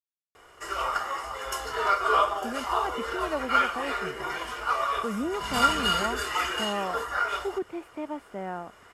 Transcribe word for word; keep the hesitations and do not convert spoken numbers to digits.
지금 평화 지킴이라고 생각하겠습니다. 또 육육사오님이요. 저 호구 테스트 해봤어요.